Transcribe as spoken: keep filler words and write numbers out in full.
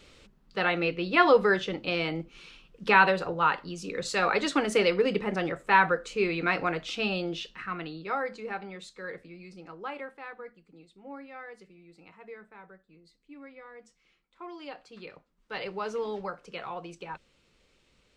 that I made the yellow version in gathers a lot easier. So I just want to say that it really depends on your fabric too. You might want to change how many yards you have in your skirt. If you're using a lighter fabric, you can use more yards. If you're using a heavier fabric, use fewer yards. Totally up to you. But it was a little work to get all these gathers.